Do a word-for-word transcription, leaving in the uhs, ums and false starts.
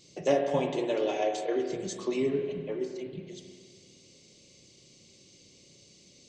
At that point in their lives, everything is clear and everything is